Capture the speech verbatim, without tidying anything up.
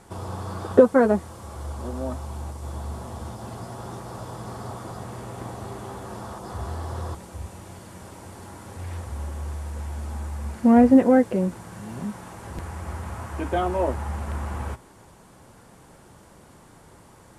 Go further. A little more. Why isn't it working? Mm-hmm. Get down lower.